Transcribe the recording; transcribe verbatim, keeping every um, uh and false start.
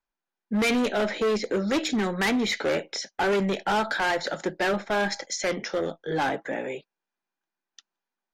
Many of his original manuscripts are in the archives of the Belfast Central Library.